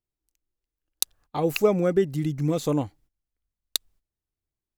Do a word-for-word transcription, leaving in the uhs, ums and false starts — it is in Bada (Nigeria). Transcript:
Aufua muai be diri juma sono.